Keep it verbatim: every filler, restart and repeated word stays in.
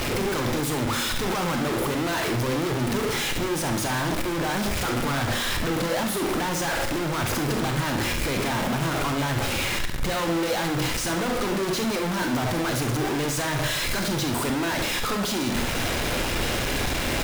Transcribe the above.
kích cầu tiêu dùng thông qua hoạt động khuyến mại với nhiều hình thức như giảm giá, ưu đãi, tặng quà, đồng thời áp dụng đa dạng linh hoạt phương thức bán hàng, kể cả bán hàng online. Theo ông Lê Anh, giám đốc công ty trách nhiệm hữu hạn và thương mại dịch vụ Lê Gia, các chương trình khuyến mại không chỉ